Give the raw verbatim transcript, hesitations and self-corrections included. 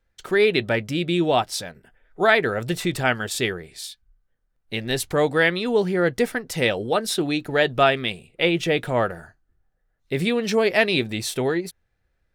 created by D B Watson, writer of the Two-Timer series. In this program, you will hear a different tale once a week read by me, A J Carter. If you enjoy any of these stories,